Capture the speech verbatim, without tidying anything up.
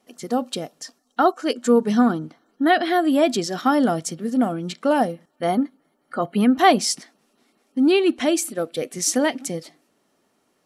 selected object. I'll click Draw Behind. Note how the edges are highlighted with an orange glow. Then, copy and paste. The newly pasted object is selected.